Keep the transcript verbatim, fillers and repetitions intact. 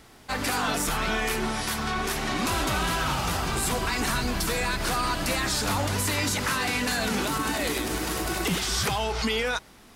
Sein. Mama, so ein Handwerker, der schraubt sich einen rein. Ich schraub mir